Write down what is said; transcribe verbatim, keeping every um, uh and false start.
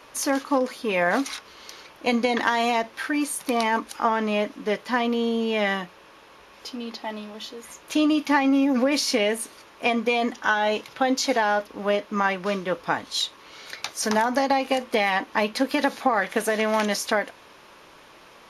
circle here, and then I had pre-stamped on it the tiny uh, teeny tiny wishes teeny tiny wishes, and then I punch it out with my window punch. So now that I got that, I took it apart because I didn't want to start